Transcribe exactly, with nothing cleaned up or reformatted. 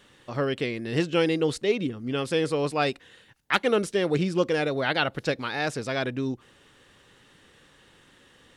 a hurricane, and his joint ain't no stadium. You know what I'm saying? So it's like, I can understand where he's looking at it where I got to protect my assets. I got to do